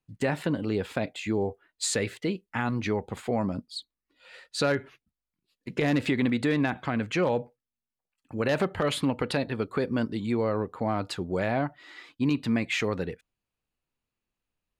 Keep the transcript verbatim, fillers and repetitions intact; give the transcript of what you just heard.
definitely affect your safety and your performance. So again, if you're going to be doing that kind of job, whatever personal protective equipment that you are required to wear, you need to make sure that it